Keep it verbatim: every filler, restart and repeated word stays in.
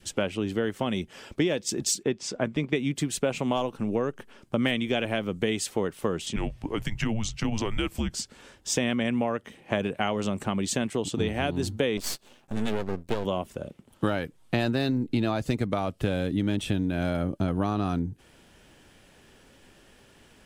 special. He's very funny. But yeah, it's it's it's. I think that YouTube special model can work, but man, you got to have a base for it first. You know, I think Joe was Joe was on Netflix. Sam and Mark had hours on Comedy Central, so they mm-hmm. had this base, and then they were able to build off that. Right, and then you know, I think about uh, you mentioned uh, uh, Ron on